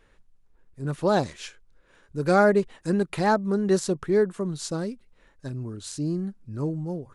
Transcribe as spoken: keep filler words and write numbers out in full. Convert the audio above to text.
In a flash, the guard and the cabman disappeared from sight and were seen no more.